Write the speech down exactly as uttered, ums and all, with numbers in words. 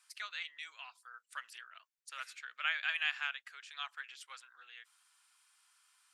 scaled a new offer from zero. So that's true. But I, I mean, I had a coaching offer. It just wasn't really a